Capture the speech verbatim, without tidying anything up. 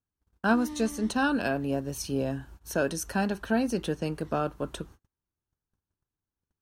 I was just in town earlier this year, so it is kind of crazy to think about what took